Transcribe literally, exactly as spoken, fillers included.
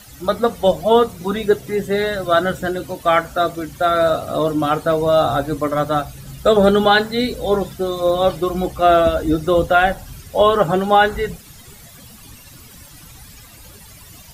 मतलब बहुत बुरी गति से वानर सैनिक को काटता पीटता और मारता हुआ आगे बढ़ रहा था। तब हनुमान जी और उस और दुर्मुख का युद्ध होता है और हनुमान जी